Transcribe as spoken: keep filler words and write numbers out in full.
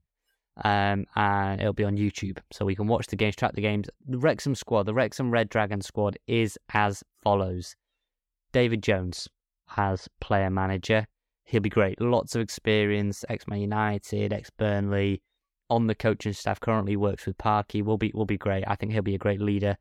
um, and it'll be on YouTube, so we can watch the games, track the games. The Wrexham squad, the Wrexham Red Dragon squad is as follows. David Jones as player manager. He'll be great. Lots of experience, ex-Man United, ex-Burnley, on the coaching staff, currently works with Parky, will be will be great. I think he'll be a great leader